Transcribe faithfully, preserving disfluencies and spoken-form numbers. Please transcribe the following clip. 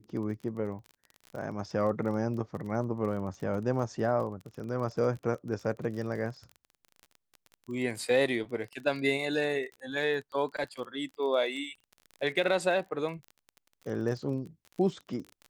Whisky, whisky, pero está demasiado tremendo, Fernando, pero demasiado, es demasiado. Me está haciendo demasiado destra- desastre aquí en la casa. Uy, en serio, pero es que también él es, él es todo cachorrito ahí. ¿El qué raza es, perdón? Él es un husky.